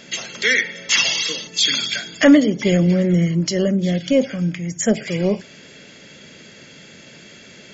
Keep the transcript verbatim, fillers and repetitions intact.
反对炒作新冷战。아메리카의 원은 젤람야 개방규 첩도